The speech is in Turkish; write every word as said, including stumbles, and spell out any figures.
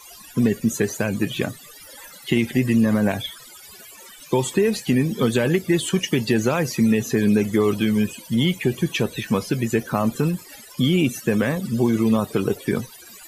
bu metni seslendireceğim. Keyifli dinlemeler. Dostoyevski'nin özellikle Suç ve Ceza isimli eserinde gördüğümüz iyi kötü çatışması bize Kant'ın iyi isteme buyruğunu hatırlatıyor.